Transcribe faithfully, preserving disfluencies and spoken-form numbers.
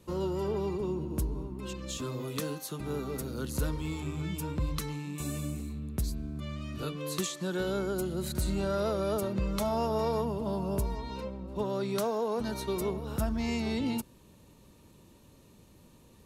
جای تو بر زمین نیست، لب تشنه رفتی اما پایان تو همین